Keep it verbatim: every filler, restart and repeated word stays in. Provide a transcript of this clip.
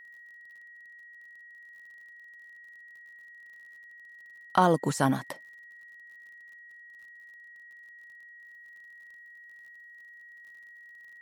Alkusanat.